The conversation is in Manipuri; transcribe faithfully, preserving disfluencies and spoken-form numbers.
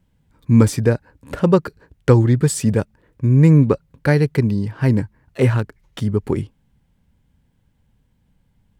ꯃꯁꯤꯗ ꯊꯕꯛ ꯇꯧꯔꯤꯕꯁꯤꯗ ꯅꯤꯡꯕ ꯀꯥꯏꯔꯛꯀꯅꯤ ꯍꯥꯏꯅ ꯑꯩꯍꯥꯛ ꯀꯤꯕ ꯄꯣꯛꯏ ꯫